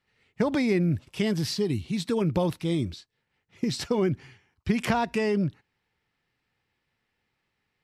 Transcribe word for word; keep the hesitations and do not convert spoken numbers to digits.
He'll be in Kansas City. He's doing both games. He's doing Peacock game